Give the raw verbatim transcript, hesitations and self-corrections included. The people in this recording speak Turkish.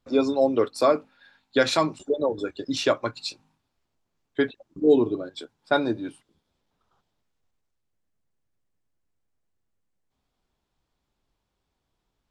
yazın on dört saat. Yaşam süre ne olacak ya iş yapmak için? Kötü bu olurdu bence. Sen ne diyorsun?